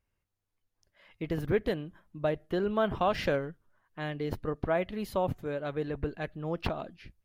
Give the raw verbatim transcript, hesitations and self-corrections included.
It is written by Tilman Hausherr and is proprietary software available at no charge.